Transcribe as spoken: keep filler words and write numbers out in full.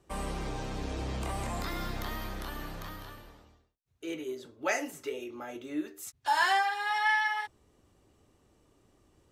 It is Wednesday, my dudes. Uh